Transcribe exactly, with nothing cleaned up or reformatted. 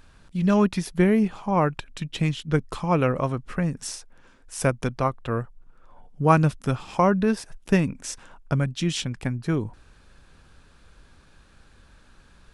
"You know it is very hard to change the color of a prince," said the doctor. "One of the hardest things a magician can do."